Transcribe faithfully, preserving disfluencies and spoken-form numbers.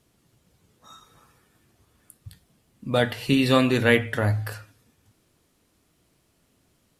But he's on the right track.